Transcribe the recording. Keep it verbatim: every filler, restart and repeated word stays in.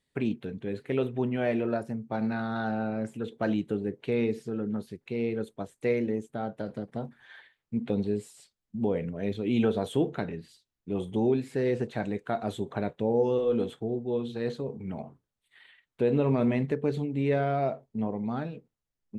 frito. Entonces, que los buñuelos, las empanadas, los palitos de queso, los no sé qué, los pasteles, ta, ta, ta, ta. Entonces, bueno, eso. Y los azúcares, los dulces, echarle ca- azúcar a todo, los jugos, eso, no. Entonces, normalmente, pues un día normal,